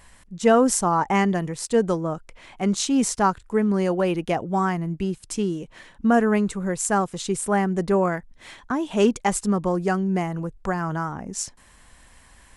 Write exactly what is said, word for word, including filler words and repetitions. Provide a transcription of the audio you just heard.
Joe saw and understood the look, and she stalked grimly away to get wine and beef tea, muttering to herself as she slammed the door, "I hate estimable young men with brown eyes."